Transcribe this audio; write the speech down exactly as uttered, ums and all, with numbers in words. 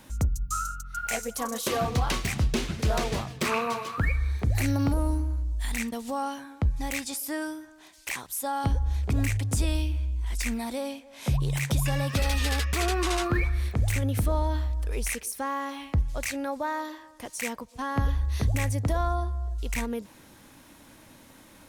Every time I show up, blow up. 난 너무 아름다워. 널 잊을 수가 없어. 그 눈빛이 아직 나를 이렇게 설레게 해. Boom boom. twenty-four, three sixty-five. 오직 너와 같이 하고파. 낮에도 이 밤에